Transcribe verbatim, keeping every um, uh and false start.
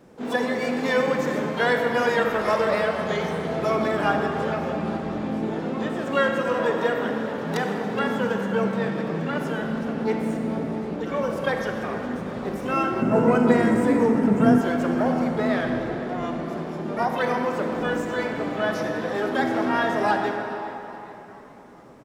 Set your E Q, which is very familiar from other amp bass, low, mid, high, mid stuff. This is where it's a little bit different. You have a compressor that's built in. The compressor, it's, they call it Spectracom. It's not a one-band single compressor, it's a multi-band, um, offering almost a per string compression. It affects the highs a lot different.